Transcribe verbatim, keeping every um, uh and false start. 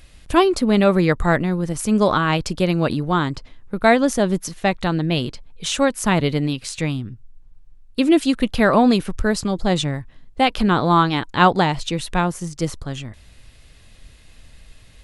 Trying to win over your partner with a single eye to getting what you want, regardless of its effect on the mate, is short-sighted in the extreme. Even if you could care only for personal pleasure, that cannot long outlast your spouse's displeasure.